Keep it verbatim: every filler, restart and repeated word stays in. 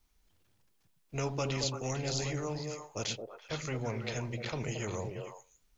Nobody is born as a hero, but everyone can become a hero.